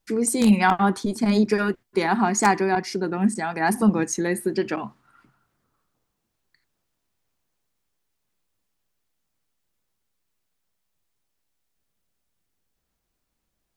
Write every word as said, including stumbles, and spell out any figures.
书信，然后提前一周点好下周要吃的东西，然后给他送过去，类似这种。